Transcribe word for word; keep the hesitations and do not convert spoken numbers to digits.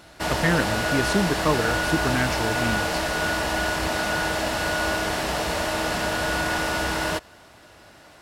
Apparently, he assumed the color of supernatural beings.